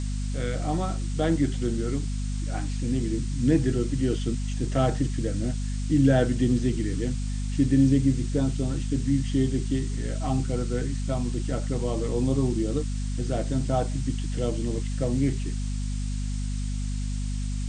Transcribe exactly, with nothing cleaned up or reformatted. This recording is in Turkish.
Ee, ama ben götüremiyorum. Yani işte ne bileyim nedir o biliyorsun işte tatil planı. İlla bir denize girelim. İşte denize girdikten sonra işte büyükşehirdeki e, Ankara'da, İstanbul'daki akrabalar onlara uğrayalım. E zaten tatil bitti. Trabzon'a vakit kalmıyor ki.